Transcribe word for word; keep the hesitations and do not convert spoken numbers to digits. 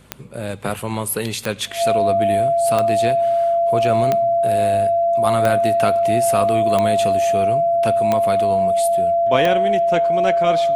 e, performansta inişler çıkışlar olabiliyor. Sadece hocamın e, bana verdiği taktiği sahada uygulamaya çalışıyorum. Takımıma faydalı olmak istiyorum. Bayern Münih takımına karşı